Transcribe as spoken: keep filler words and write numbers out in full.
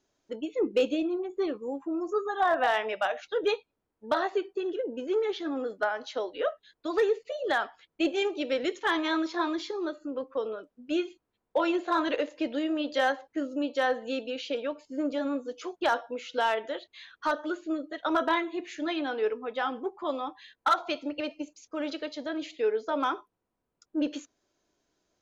bizim bedenimize, ruhumuza zarar vermeye başlıyor ve bahsettiğim gibi bizim yaşamımızdan çalıyor. Dolayısıyla dediğim gibi lütfen yanlış anlaşılmasın bu konu. Biz o insanlara öfke duymayacağız, kızmayacağız diye bir şey yok. Sizin canınızı çok yakmışlardır, haklısınızdır. Ama ben hep şuna inanıyorum hocam, bu konu affetmek, evet biz psikolojik açıdan işliyoruz ama bir psikolojik